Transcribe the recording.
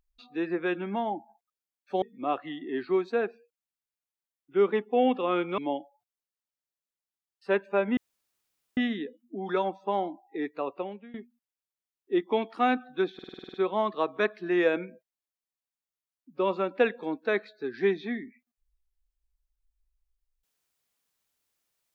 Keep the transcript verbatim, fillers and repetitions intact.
des événements font Marie et Joseph de répondre à un homme. Cette famille où l'enfant est attendu est contrainte de se rendre à Bethléem. Dans un tel contexte, Jésus